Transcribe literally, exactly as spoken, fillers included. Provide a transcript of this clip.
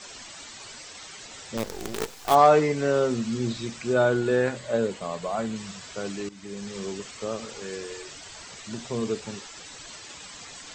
Yani aynı müziklerle, evet abi, aynı müziklerle ilgileniyor olup da e, bu konuda konuş